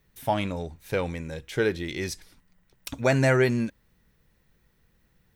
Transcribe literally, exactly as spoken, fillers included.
final film in the trilogy is when they're in